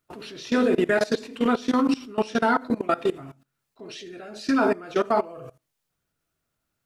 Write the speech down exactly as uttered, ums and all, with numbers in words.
La possessió de diverses titulacions no serà acumulativa, considerant-se la de major valor.